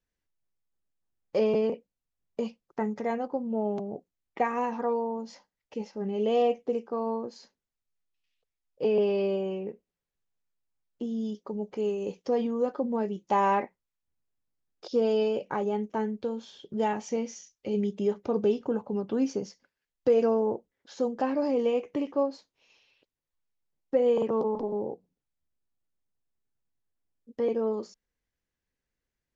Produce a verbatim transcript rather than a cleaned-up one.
Eh, Están creando como carros que son eléctricos, eh, y como que esto ayuda como a evitar que hayan tantos gases emitidos por vehículos, como tú dices, pero son carros eléctricos, pero, pero